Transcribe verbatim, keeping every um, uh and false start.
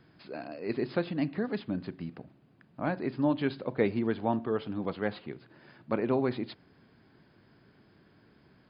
uh, it, it's such an encouragement to people. All right? It's not just, okay, here is one person who was rescued, but it always it's